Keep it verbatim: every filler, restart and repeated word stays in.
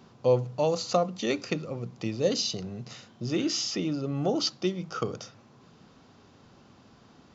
Of all subjects of decision, this is the most difficult.